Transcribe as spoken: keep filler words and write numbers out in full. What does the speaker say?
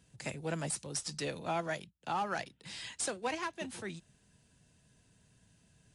Okay, what am I supposed to do? All right, all right. So what happened for you?